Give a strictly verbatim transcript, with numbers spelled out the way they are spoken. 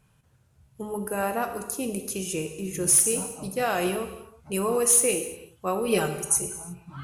umugara ukindikije ijosi ryayo ni wowe se wawuyambitse?